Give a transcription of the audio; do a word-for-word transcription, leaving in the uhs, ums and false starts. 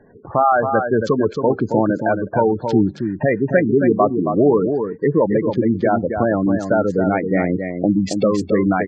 prize that there's so much focus on it as opposed to, hey, this ain't really about the awards. It's about making sure these guys are playing on these Saturday night games, on these Thursday night